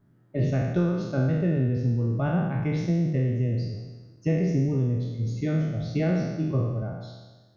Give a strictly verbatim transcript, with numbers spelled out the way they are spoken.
Els actors també tenen desenvolupada aquesta intel·ligència, ja que simulen expressions facials i corporals.